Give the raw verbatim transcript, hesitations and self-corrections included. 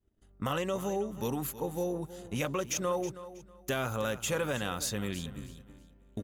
Malinovou, borůvkovou, jablečnou, tahle červená se mi líbí.